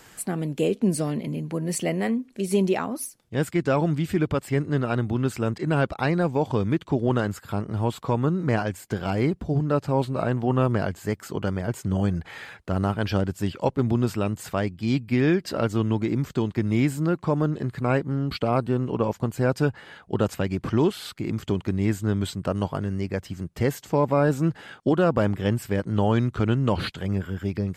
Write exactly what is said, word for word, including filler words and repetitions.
Maßnahmen gelten sollen in den Bundesländern. Wie sehen die aus? Ja, es geht darum, wie viele Patienten in einem Bundesland innerhalb einer Woche mit Corona ins Krankenhaus kommen. Mehr als drei pro hunderttausend Einwohner, mehr als sechs oder mehr als neun. Danach entscheidet sich, ob im Bundesland zwei G gilt, also nur Geimpfte und Genesene kommen in Kneipen, Stadien oder auf Konzerte, oder zwei G plus, Geimpfte und Genesene müssen dann noch einen negativen Test vorweisen, oder beim Grenzwert neun können noch strengere Regeln